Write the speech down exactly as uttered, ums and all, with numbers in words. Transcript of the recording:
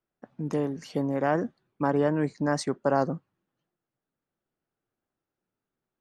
Del General Mariano Ignacio Prado.